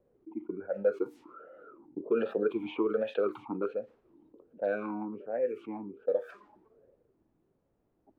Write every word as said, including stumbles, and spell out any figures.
في الهندسة وكل خبرتي في الشغل اللي أنا اشتغلته في هندسة. آه مش عارف يعني بصراحة.